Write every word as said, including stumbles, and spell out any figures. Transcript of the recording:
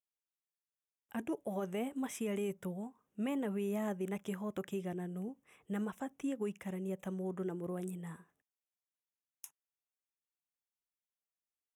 Andũ othe maciarĩtwo mena wĩyathi na kĩhooto kĩigananu na mabatiĩ gũikarania ta mũndũ na mũrũ wa nyina.